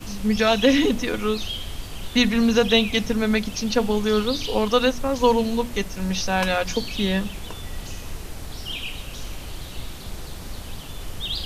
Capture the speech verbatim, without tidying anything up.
mücadele ediyoruz. Birbirimize denk getirmemek için çabalıyoruz. Orada resmen zorunluluk getirmişler ya. Çok iyi.